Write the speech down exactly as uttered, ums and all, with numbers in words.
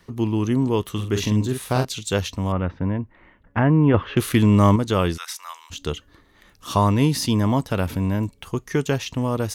Bulurim və otuz beşinci Fəcr cəşnvarəsinin ən yaxşı filmnamə caizəsini almışdır. Xanə-i Sinema tərəfindən Tokyo cəşnvarəsi